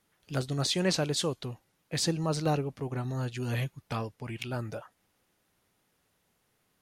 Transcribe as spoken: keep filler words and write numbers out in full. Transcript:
Las donaciones a Lesoto es el más largo programa de ayuda ejecutado por Irlanda.